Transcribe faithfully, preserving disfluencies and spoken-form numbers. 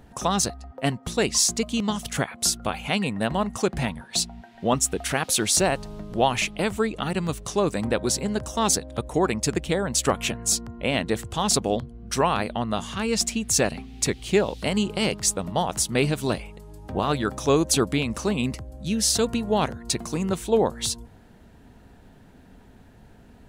closet, and place sticky moth traps by hanging them on clip hangers. Once the traps are set, wash every item of clothing that was in the closet according to the care instructions, and if possible, dry on the highest heat setting to kill any eggs the moths may have laid. While your clothes are being cleaned, use soapy water to clean the floors.